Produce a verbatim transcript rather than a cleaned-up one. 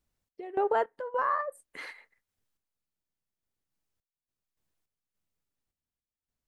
Yo no aguanto más.